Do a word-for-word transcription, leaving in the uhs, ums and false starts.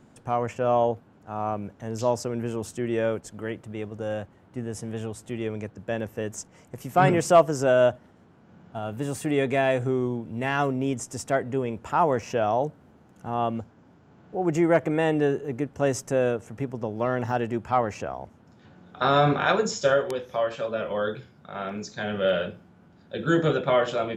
PowerShell, um, and is also in Visual Studio. It's great to be able to do this in Visual Studio and get the benefits. If you find mm. yourself as a, a Visual Studio guy who now needs to start doing PowerShell, um, what would you recommend a, a good place to, for people to learn how to do PowerShell? Um, I would start with PowerShell dot org. Um, it's kind of a, a group of the PowerShell